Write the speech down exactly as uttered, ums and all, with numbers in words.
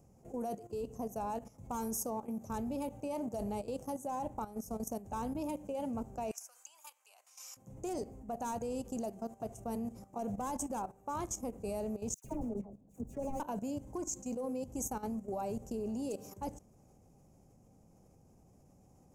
उड़द एक हज़ार पाँच सौ अंठानवे हेक्टेयर, गन्ना एक हज़ार पाँच सौ संतानवे हेक्टेयर, मक्का एक सौ तीन हेक्टेयर। तिल बता दें कि लगभग पचपन और बाजरा पाँच हेक्टेयर में शामिल है। इसके अलावा अभी कुछ जिलों में किसान बुआई के लिए